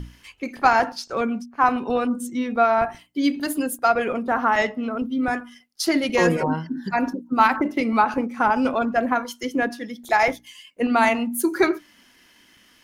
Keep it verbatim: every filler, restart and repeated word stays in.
gequatscht und haben uns über die Business Bubble unterhalten und wie man chilliges oh ja. und interessantes Marketing machen kann. Und dann habe ich dich natürlich gleich in meinen zukünftigen